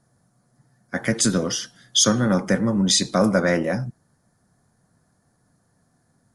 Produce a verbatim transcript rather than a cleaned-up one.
Aquests dos són en el terme municipal d'Abella.